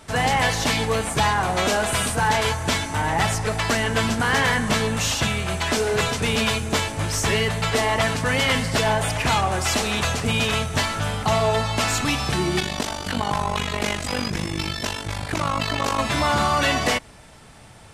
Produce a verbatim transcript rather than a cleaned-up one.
There she was out of sight. I asked a friend of mine who she could be. He said that her friends just call her Sweet Pea. Oh, Sweet Pea, come on, dance with me. Come on, come on, come on and dance.